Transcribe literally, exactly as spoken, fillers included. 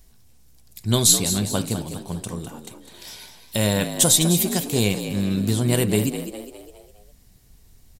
non siano in qualche modo controllati. Eh, ciò significa che mh, bisognerebbe evitare